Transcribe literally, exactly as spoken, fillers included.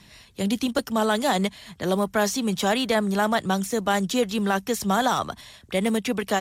yang ditimpa kemalangan dalam operasi mencari dan menyelamat mangsa banjir di Melaka semalam. Perdana Menteri berkata